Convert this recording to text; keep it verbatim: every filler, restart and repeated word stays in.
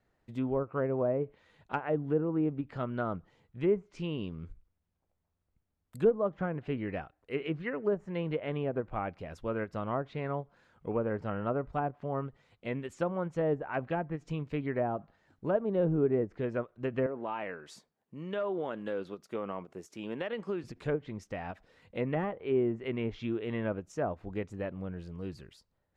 to do work right away. I, I literally have become numb. This team, good luck trying to figure it out. If you're listening to any other podcast, whether it's on our channel or whether it's on another platform, and someone says, I've got this team figured out, let me know who it is, because they're liars. No one knows what's going on with this team, and that includes the coaching staff, and that is an issue in and of itself. We'll get to that in winners and losers.